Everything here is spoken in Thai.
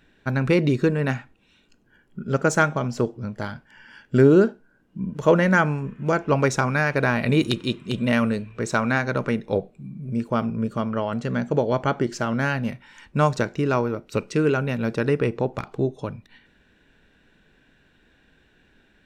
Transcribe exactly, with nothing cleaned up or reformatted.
ทางเพศดีขึ้นด้วยนะแล้วก็สร้างความสุขต่างๆหรือเขาแนะนำว่าลองไปซาวน่าก็ได้อันนี้อีกอีกอีกแนวหนึ่งไปซาวน่าก็ต้องไปอบมีความมีความร้อนใช่ไหมเขาบอกว่า Public Sauna เนี่ยนอกจากที่เราแบบสดชื่นแล้วเนี่ยเราจะได้ไปพบปะผู้คน